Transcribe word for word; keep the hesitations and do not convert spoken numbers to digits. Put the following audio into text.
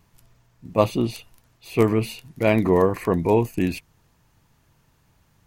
Buses service Bangor from both these